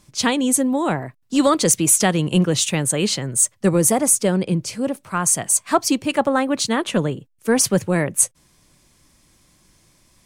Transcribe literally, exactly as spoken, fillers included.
Chinese and more. You won't just be studying English translations. The Rosetta Stone intuitive process helps you pick up a language naturally, first with words,